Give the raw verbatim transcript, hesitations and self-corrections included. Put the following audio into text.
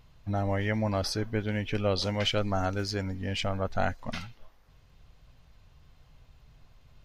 راهنمایی مناسب بدون اینکه لازم باشد محل زندگیشان را ترک کنند.